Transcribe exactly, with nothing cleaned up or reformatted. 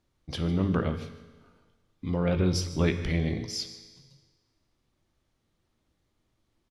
into a number of Moretta's late paintings.